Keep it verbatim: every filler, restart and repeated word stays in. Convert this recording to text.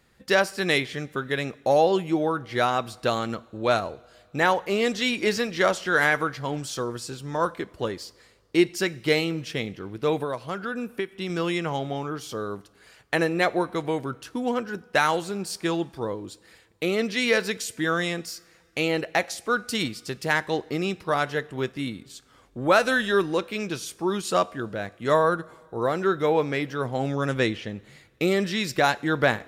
destination for getting all your jobs done well. Now, Angie isn't just your average home services marketplace. It's a game changer with over one hundred fifty million homeowners served and a network of over two hundred thousand skilled pros. Angie has experience and expertise to tackle any project with ease. Whether you're looking to spruce up your backyard or undergo a major home renovation, Angie's got your back.